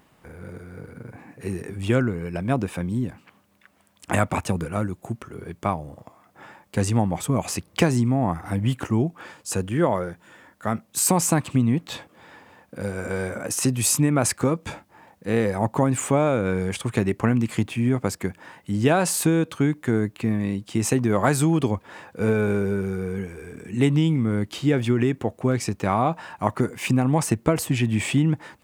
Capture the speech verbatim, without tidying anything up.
euh, et viole la mère de famille. Et à partir de là, le couple part en, quasiment en morceaux. Alors c'est quasiment un, un huis clos. Ça dure euh, quand même cent cinq minutes. Euh, c'est du cinémascope. Et encore une fois, euh, je trouve qu'il y a des problèmes d'écriture parce qu'il y a ce truc euh, qui, qui essaye de résoudre euh, l'énigme qui a violé, pourquoi, et cetera. Alors que finalement, ce n'est pas le sujet du film.